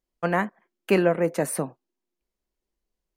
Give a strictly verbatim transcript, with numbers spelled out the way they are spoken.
que lo rechazó.